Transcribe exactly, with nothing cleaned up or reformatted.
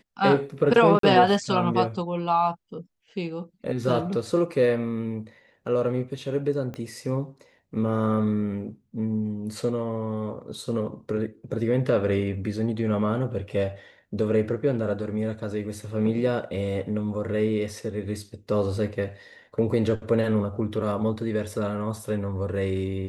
E Ah, però praticamente vabbè, lo adesso l'hanno scambia. fatto con l'app. Figo, Esatto, bello. solo che mh, allora mi piacerebbe tantissimo, ma mh, mh, sono, sono pr- praticamente avrei bisogno di una mano perché dovrei proprio andare a dormire a casa di questa famiglia e non vorrei essere irrispettoso, sai che comunque in Giappone hanno una cultura molto diversa dalla nostra e non vorrei